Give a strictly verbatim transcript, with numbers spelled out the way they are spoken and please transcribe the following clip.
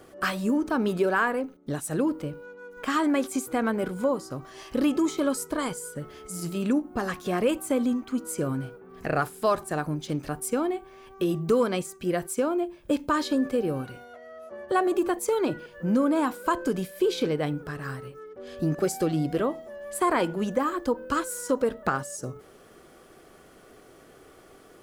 Aiuta a migliorare la salute, calma il sistema nervoso, riduce lo stress, sviluppa la chiarezza e l'intuizione, rafforza la concentrazione e dona ispirazione e pace interiore. La meditazione non è affatto difficile da imparare. In questo libro sarai guidato passo per passo.